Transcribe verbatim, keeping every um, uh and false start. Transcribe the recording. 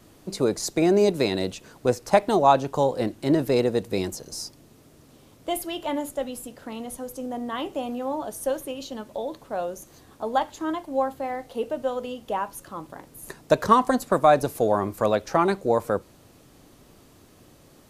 to expand the advantage with technological and innovative advances. This week, N S W C Crane is hosting the ninth Annual Association of Old Crows Electronic Warfare Capability Gaps Conference. The conference provides a forum for electronic warfare